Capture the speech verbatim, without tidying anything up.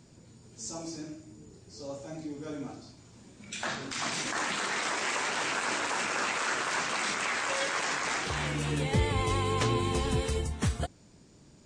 something. So thank you very much. Yeah.